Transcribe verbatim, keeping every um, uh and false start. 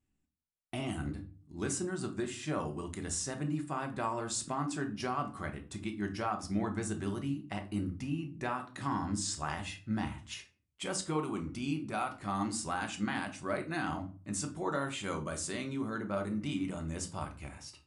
And listeners of this show will get a seventy-five dollars sponsored job credit to get your jobs more visibility at Indeed.com slash match. Just go to Indeed.com slash match right now and support our show by saying you heard about Indeed on this podcast.